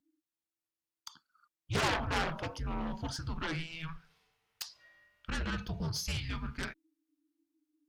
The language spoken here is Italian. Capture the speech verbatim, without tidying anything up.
Io no, infatti no, forse dovrei prendere il tuo consiglio, perché